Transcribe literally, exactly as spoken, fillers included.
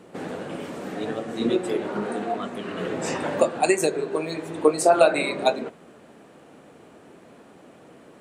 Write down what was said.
అదే సార్ కొన్ని కొన్నిసార్లు అది అది